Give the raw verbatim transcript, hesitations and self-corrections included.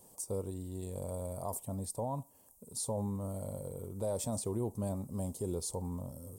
i Afghanistan som, där jag tjänstgjorde ihop med en, med en kille som